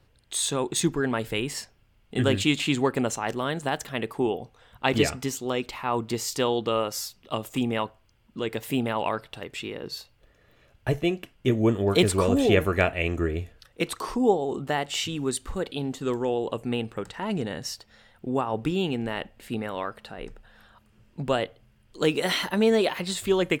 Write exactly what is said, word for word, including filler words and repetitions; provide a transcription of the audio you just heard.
so super in my face. Mm-hmm. Like she's she's working the sidelines. That's kind of cool. I just yeah. disliked how distilled a, a female, like a female archetype she is. I think it wouldn't work it's as well cool. if she ever got angry. It's cool that she was put into the role of main protagonist while being in that female archetype. But, like, I mean, like, I just feel like they